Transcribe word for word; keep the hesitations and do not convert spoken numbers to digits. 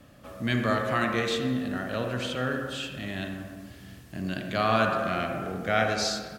Remember our congregation and our elder search, and and that God uh, will guide us